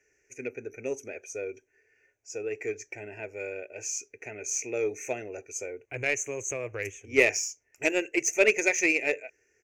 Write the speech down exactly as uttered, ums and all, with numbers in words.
up in the penultimate episode, so they could kind of have a, a, a kind of slow final episode. A nice little celebration. Yes. And then it's funny because actually, uh,